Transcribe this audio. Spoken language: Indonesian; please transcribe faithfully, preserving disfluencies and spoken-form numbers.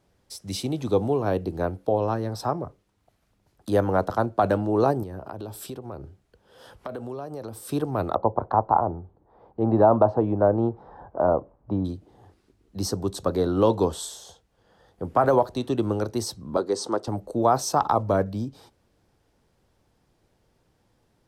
Di sini juga mulai dengan pola yang sama. Ia mengatakan pada mulanya adalah firman. Pada mulanya adalah firman atau perkataan yang di dalam bahasa Yunani uh, di, disebut sebagai logos. Yang pada waktu itu dimengerti sebagai semacam kuasa abadi